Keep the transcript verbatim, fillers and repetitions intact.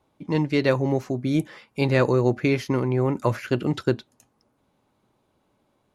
Begegnen wir der Homophobie in der Europäischen Union auf Schritt und Tritt.